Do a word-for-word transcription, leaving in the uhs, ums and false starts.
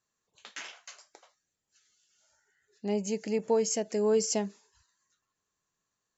найди клип ойся ты ойся